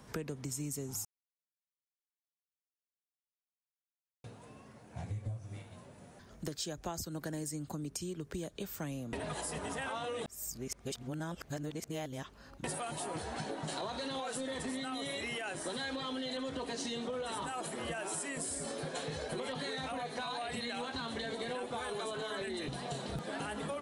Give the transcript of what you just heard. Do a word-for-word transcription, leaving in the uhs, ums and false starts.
spread of diseases. The chairperson organizing committee, Lupia Ephraim,